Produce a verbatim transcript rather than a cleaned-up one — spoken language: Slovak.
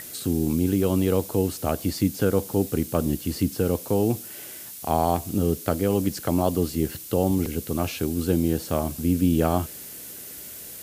sú milióny rokov, státisíce rokov, prípadne tisíce rokov. A tá geologická mladosť je v tom, že to naše územie sa vyvíja